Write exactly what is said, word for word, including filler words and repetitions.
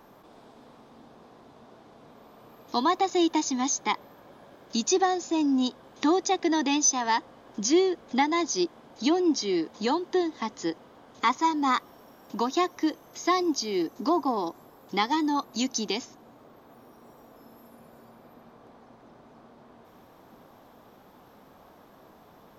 お待たせいたしました。いちばん線に到着の電車はじゅうしちじよんじゅうよんぷん発浅間ごひゃくさんじゅうごごう長野行きです。